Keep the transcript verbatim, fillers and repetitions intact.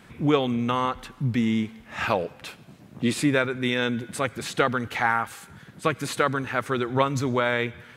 will not be helped. You see that at the end? It's like the stubborn calf. It's like the stubborn heifer that runs away,